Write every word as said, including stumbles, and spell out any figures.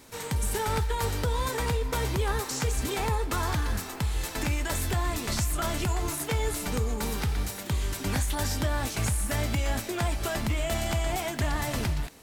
За которой, поднявшись в небо, ты достанешь свою звезду, наслаждаясь заветной победой.